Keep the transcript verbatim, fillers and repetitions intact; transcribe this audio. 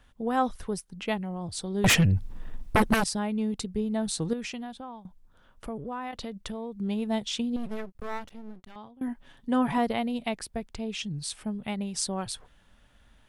Wealth was the general solution, but this I knew to be no solution at all, for Wyatt had told me that she neither brought him a dollar nor had any expectations from any source.